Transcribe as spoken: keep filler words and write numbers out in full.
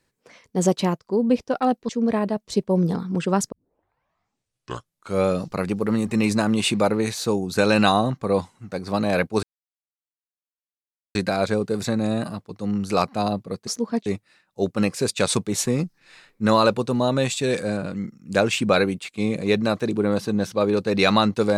Na začátku bych to ale počům ráda připomněla. Můžu vás... Tak pravděpodobně ty nejznámější barvy jsou zelená pro takzvané repozitáře otevřené a potom zlatá pro ty sluchači open access časopisy. No ale potom máme ještě další barvičky. Jedna, tedy budeme se dnes bavit o té diamantové,